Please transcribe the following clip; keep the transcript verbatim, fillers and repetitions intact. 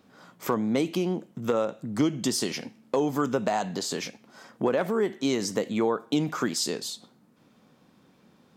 from making the good decision over the bad decision. Whatever it is that your increase is,